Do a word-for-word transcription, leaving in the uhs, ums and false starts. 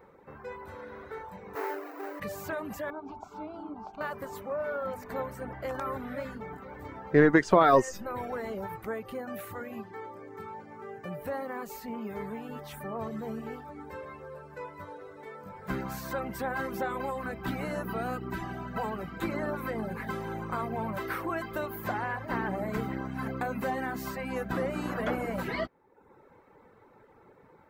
Sometimes it seems like this world's closing in on me. Give me big smiles. There's no way of breaking free. And then I see you reach for me. Sometimes I wanna give up, wanna give in, I wanna quit the fight. And then I see you, baby.